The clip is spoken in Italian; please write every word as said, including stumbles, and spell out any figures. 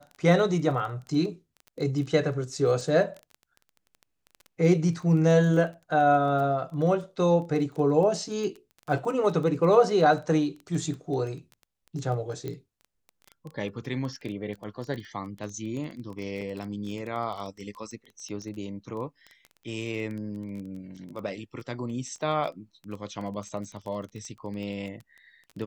pieno di diamanti e di pietre preziose e di tunnel uh, molto pericolosi, alcuni molto pericolosi, altri più sicuri, diciamo così. Ok, potremmo scrivere qualcosa di fantasy dove la miniera ha delle cose preziose dentro e mm, vabbè, il protagonista lo facciamo abbastanza forte, siccome